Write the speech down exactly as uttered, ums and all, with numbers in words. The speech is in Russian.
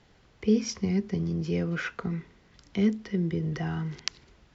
песня это не девушка это беда